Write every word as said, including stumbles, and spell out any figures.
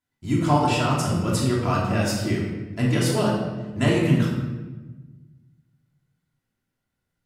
You call the shots on what's in your podcast queue. And guess what? Now you can